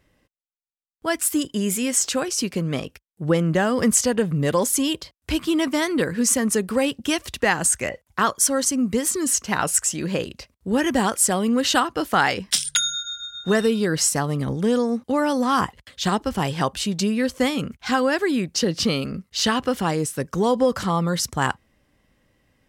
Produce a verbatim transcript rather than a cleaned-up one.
What's the easiest choice you can make? Window instead of middle seat? Picking a vendor who sends a great gift basket? Outsourcing business tasks you hate? What about selling with Shopify? Whether you're selling a little or a lot, Shopify helps you do your thing, however you cha-ching. Shopify is the global commerce platform.